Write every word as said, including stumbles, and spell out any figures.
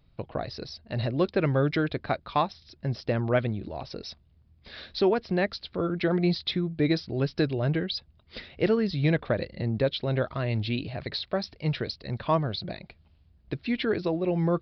crisis and had looked at a merger to cut costs and stem revenue losses. So what's next for Germany's two biggest listed lenders? Italy's Unicredit and Dutch lender I N G have expressed interest in Commerzbank. The future is a little murky